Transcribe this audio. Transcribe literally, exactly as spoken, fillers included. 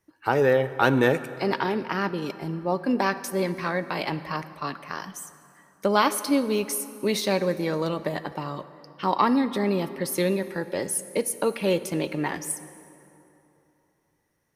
Hi there, I'm Nick. And I'm Abby, and welcome back to the Empowered by Empath podcast. The last two weeks, we shared with you a little bit about how on your journey of pursuing your purpose, it's okay to make a mess.